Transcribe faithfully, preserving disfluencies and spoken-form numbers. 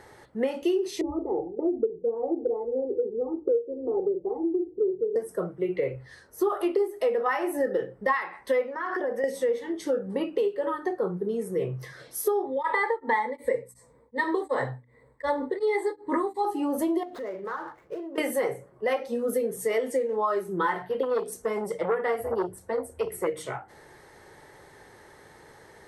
making sure that the desired granule is not taken by the time this process is completed. So it is advisable that trademark registration should be taken on the company's name. So what are the benefits? Number one, company has a proof of using the trademark in business, like using sales invoice, marketing expense, advertising expense, et cetera.